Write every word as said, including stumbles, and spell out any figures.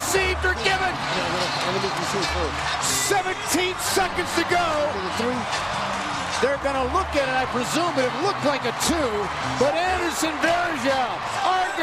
Received or given. seventeen seconds to go. They're going to look at it, I presume, but it looked like a two. But Anderson Varejao